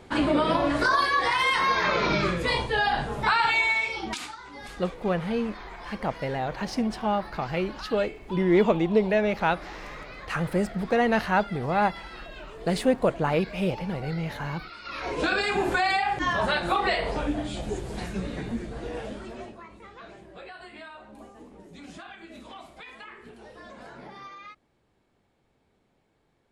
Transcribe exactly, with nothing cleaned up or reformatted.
รบกวนให้ถ้ากลับไปแล้วถ้าชื่นชอบขอให้ช่วยรีวิวให้ผมนิดนึงได้ไหมครับทาง Facebook ก็ได้นะครับหรือว่าและช่วยกดไลค์เพจให้หน่อยได้ไหมครับ